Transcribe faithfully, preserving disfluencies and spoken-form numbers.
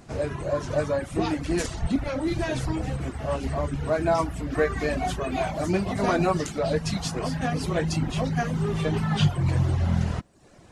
As, as, as I freely give. You know, where you guys from? Um, um, right now, I'm from Great Bend. That's where I'm at. I'm going to give you my numbers because I teach this. Okay. That's what I teach. Okay. Okay. Okay.